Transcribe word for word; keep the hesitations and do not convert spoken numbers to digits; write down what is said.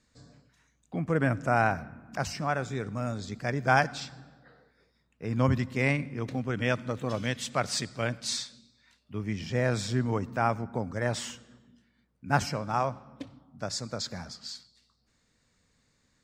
Cumprimentar as senhoras e irmãs de caridade, em nome de quem eu cumprimento naturalmente os participantes do vigésimo oitavo Congresso Nacional das Santas Casas.